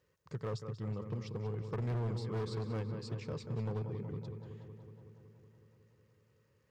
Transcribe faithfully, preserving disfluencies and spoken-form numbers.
как раз таки именно в том, что мы формируем свое сознание сейчас, мы молодые люди.